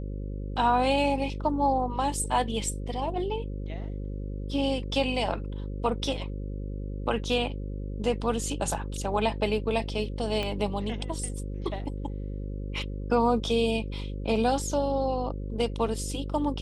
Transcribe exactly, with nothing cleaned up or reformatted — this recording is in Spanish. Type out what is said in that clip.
A ver, es como más adiestrable ¿Ya? que, que el león. ¿Por qué? Porque de por sí, o sea, según las películas que he visto de, de monitos, ¿Ya? como que el oso de por sí como